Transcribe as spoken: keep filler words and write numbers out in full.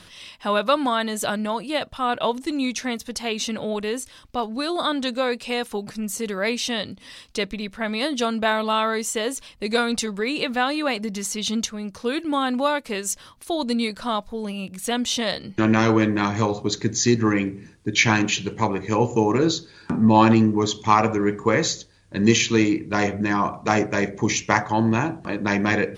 However, miners are not yet part of the new transportation orders, but will undergo careful consideration. Deputy Premier John Barilaro says they're going to re-evaluate the decision to include mine workers for the new carpooling exemption. I know when uh, Health was considering the change to the public health orders, mining was part of the request. Initially, they have now they they've pushed back on that. They made it